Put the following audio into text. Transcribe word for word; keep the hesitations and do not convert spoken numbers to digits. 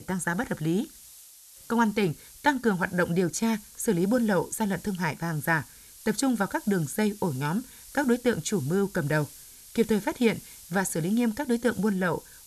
tăng giá bất hợp lý. Công an tỉnh tăng cường hoạt động điều tra, xử lý buôn lậu, gian lận thương mại và hàng giả, tập trung vào các đường dây, ổ nhóm, các đối tượng chủ mưu cầm đầu, kịp thời phát hiện và xử lý nghiêm các đối tượng buôn lậu,